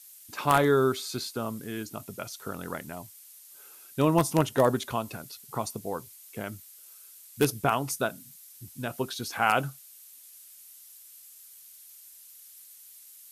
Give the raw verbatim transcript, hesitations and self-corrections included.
entire system is not the best currently right now. No one wants too much garbage content across the board. Okay. This bounce that Netflix just had,